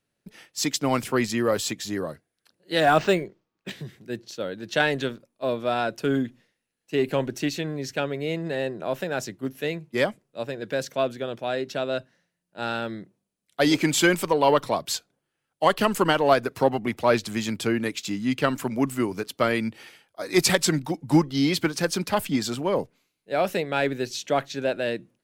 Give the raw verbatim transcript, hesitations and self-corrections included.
six nine three zero six zero. Yeah, I think the sorry the change of of uh, two tier competition is coming in, and I think that's a good thing. Yeah, I think the best clubs are going to play each other. Um, are you concerned for the lower clubs? I come from Adelaide that probably plays Division Two next year. You come from Woodville that's been it's had some good years, but it's had some tough years as well. Yeah, I think maybe the structure that they